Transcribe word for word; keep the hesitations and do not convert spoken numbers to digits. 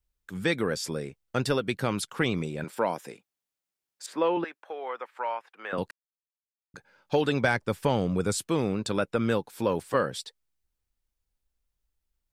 vigorously until it becomes creamy and frothy. Slowly pour the frothed milk, holding back the foam with a spoon to let the milk flow first.